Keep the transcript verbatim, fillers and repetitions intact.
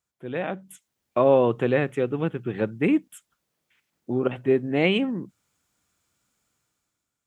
طلعت. اه طلعت يا دوبك اتغديت ورحت نايم.